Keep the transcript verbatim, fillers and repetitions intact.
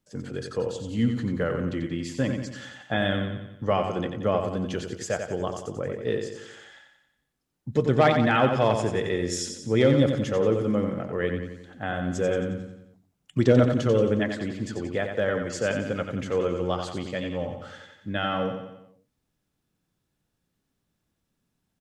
for this course. You can go and do these things, um, rather than it, rather than just accept, well, that's the way it is. But the right now part of it is we only have control over the moment that we're in, and um, we don't have control over next week until we get there, and we certainly don't have control over last week anymore. Now,